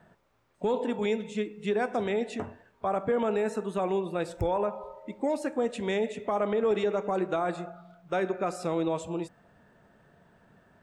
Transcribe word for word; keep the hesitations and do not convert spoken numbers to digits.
contribuindo di- diretamente para a permanência dos alunos na escola e, consequentemente, para a melhoria da qualidade da educação em nosso município.